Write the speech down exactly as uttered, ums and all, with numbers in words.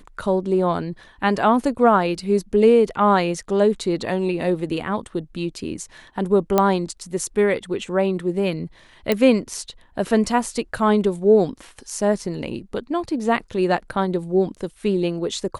coldly on, and Arthur Gride, whose bleared eyes gloated only over the outward beauties, and were blind to the spirit which reigned within, evinced a fantastic kind of warmth, certainly, but not exactly that kind of warmth of feeling which the